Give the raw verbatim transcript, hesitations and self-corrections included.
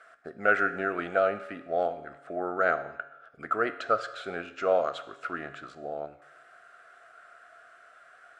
It measured nearly nine feet long and four around, and the great tusks in his jaws were three inches long.